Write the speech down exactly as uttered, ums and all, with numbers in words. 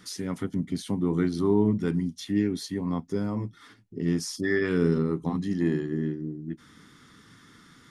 C'est en fait une question de réseau, d'amitié aussi en interne. Et c'est, euh, comme on dit, les, les